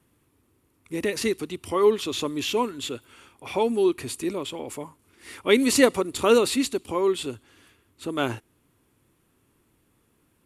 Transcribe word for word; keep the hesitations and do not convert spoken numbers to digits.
Vi har i dag set på de prøvelser, som misundelse og hovmod kan stille os overfor. Og inden vi ser på den tredje og sidste prøvelse, som er